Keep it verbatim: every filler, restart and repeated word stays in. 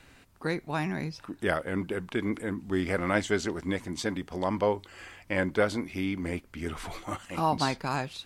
Great wineries. Yeah, and, and, and we had a nice visit with Nick and Cindy Palumbo, and doesn't he make beautiful wines? Oh, my gosh.